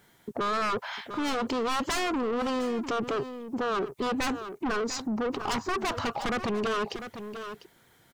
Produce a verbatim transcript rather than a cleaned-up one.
그냥 이렇게 일반 우리들 뭐 일반 뭐 아무나 다 걸어 댕겨 이렇게